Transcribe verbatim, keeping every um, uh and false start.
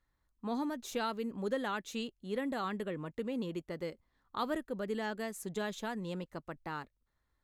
முகமது ஷாவின் முதல் ஆட்சி இரண்டு ஆண்டுகள் மட்டுமே நீடித்தது, அவருக்கு பதிலாக சுஜா ஷா நியமிக்கப்பட்டார்.